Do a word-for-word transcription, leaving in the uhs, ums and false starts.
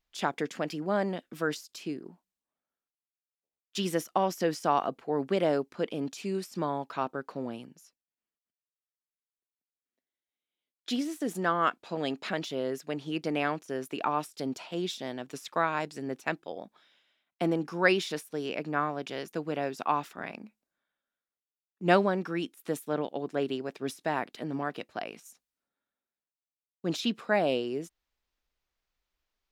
chapter twenty-one, verse two. Jesus also saw a poor widow put in two small copper coins. Jesus is not pulling punches when he denounces the ostentation of the scribes in the temple and then graciously acknowledges the widow's offering. No one greets this little old lady with respect in the marketplace. When she prays,